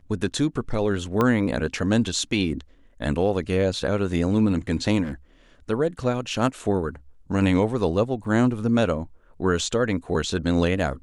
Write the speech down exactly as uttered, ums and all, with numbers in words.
with the two propellers whirring at a tremendous speed and all the gas out of the aluminum container, the Red Cloud shot forward, running over the level ground of the meadow where a starting course had been laid out.